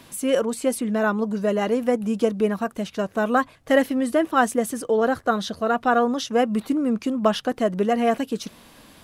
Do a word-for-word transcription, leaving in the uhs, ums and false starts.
Rusiya sülh məramlı qüvvələri və digər beynəlxalq təşkilatlarla tərəfimizdən fasiləsiz olaraq danışıqlar aparılmış və bütün mümkün başqa tədbirlər həyata keçirilmiş.